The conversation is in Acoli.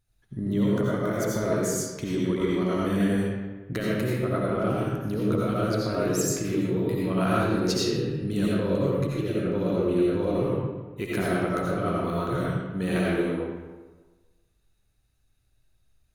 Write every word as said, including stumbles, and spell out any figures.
Nyonga Bakers Palace kiyubo i Mohamed Gange barabara Nyonga Bakers Palace kiyubo i Mohamed mia aboro gi piero aboro mia aboro i kar makabaka mwaka me ariyo.